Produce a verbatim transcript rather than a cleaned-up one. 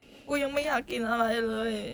กูยังไม่อยากกินอะไรเลย